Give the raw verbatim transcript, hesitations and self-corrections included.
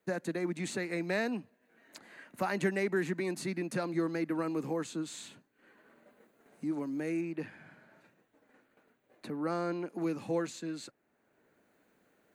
that today, would you say amen? Find your neighbor as you're being seated and tell them you were made to run with horses. You were made to run with horses.